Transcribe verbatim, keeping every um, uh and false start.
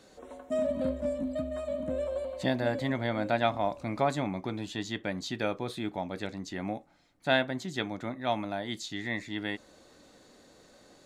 亲爱的听众朋友们，大家好，很高兴我们共同学习本期的波斯语广播教程节目。在本期节目中，让我们来一起认识一位